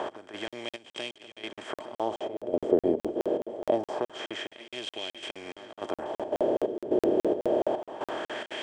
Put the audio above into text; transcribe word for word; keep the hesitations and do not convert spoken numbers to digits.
that the young men thanked the maiden for all she had done for him, and said she should be his wife and mother.